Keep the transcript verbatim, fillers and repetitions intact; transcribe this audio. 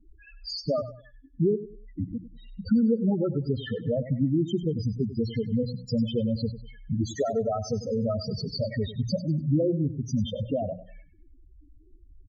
So, you kind of know what the district, right? Because you research it as a big district, most potential, most of the stratigraphics, A-graphics, et cetera. Loading the potential, I get it.